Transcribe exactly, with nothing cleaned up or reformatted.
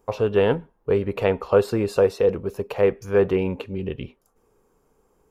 Rotterdam, where he became closely associated with the Cape Verdean community.